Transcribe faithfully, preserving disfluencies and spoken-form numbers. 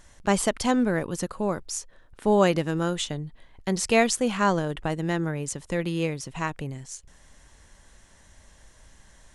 By September it was a corpse, void of emotion, and scarcely hallowed by the memories of thirty years of happiness.